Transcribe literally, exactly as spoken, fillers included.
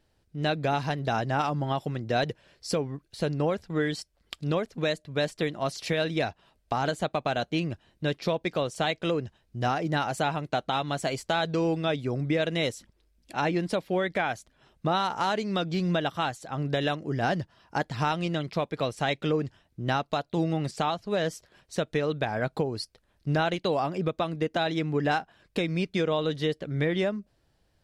Naghahanda na ang mga komunidad sa, sa Northwest, Northwest Western Australia para sa paparating na tropical cyclone na inaasahang tatama sa estado ngayong Biyernes. Ayon sa forecast, maaaring maging malakas ang dalang ulan at hangin ng tropical cyclone na patungong southwest sa Pilbara Coast. Narito ang iba pang detalye mula kay meteorologist Miriam